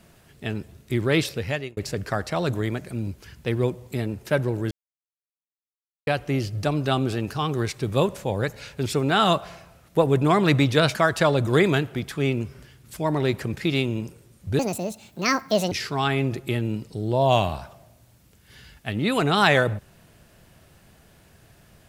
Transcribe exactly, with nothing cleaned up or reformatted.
and erased the heading which said cartel agreement, and they wrote in Federal Reserve. Got these dum-dums in Congress to vote for it, and so now what would normally be just cartel agreement between formerly competing businesses now is enshrined in law. And you and I are